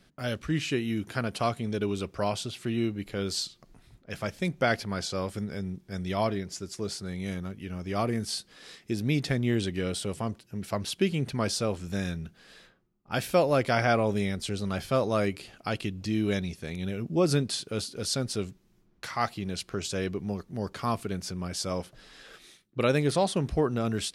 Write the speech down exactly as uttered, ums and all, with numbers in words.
I appreciate you kind of talking that it was a process for you, because if I think back to myself and, and, and the audience that's listening in, you know, the audience is me ten years ago. So if I'm, if I'm speaking to myself then, I felt like I had all the answers and I felt like I could do anything. And it wasn't a, a sense of cockiness per se, but more, more confidence in myself. But I think it's also important to understand